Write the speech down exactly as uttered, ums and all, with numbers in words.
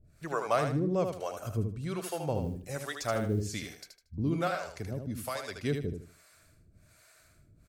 You remind your loved one of a beautiful moment every time they see it. Blue Nile can help you find the gift that